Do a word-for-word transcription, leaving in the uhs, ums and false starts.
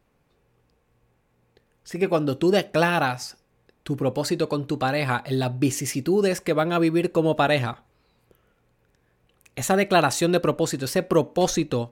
Así que cuando tú declaras tu propósito con tu pareja, en las vicisitudes que van a vivir como pareja, esa declaración de propósito, ese propósito